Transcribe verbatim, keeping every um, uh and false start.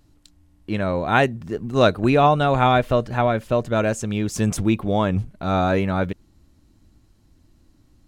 you know, I look. We all know how I felt how I felt about S M U since week one. Uh, you know, I've been